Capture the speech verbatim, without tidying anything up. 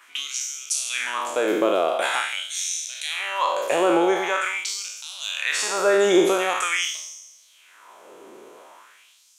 Tady vypadá. Hele, mohl bych udělat room tour, ale ještě to tady není úplně hotový.